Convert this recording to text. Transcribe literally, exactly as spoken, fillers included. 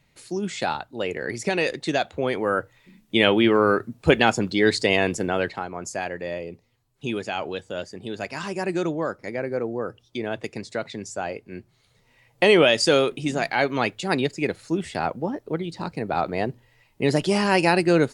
flu shot later. He's kind of to that point where, you know, we were putting out some deer stands another time on Saturday, and he was out with us, and he was like, oh, I got to go to work. I got to go to work, you know, at the construction site. And anyway, so he's like, I'm like, John, you have to get a flu shot. What? What are you talking about, man? And he was like, yeah, I got to go to